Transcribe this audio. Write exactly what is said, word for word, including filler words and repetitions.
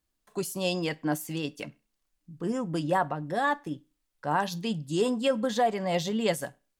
Вкуснее нет на свете. Был бы я богатый, каждый день ел бы жареное железо.